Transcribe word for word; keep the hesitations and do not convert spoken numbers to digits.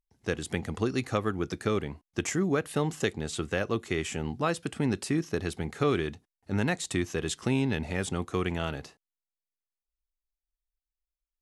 that has been completely covered with the coating. The true wet film thickness of that location lies between the tooth that has been coated and the next tooth that is clean and has no coating on it.